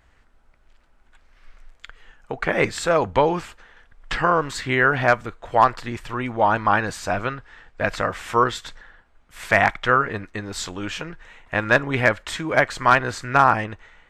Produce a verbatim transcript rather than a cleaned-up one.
Okay, so both terms here have the quantity three y minus seven. That's our first factor in, in the solution. And then we have two x minus nine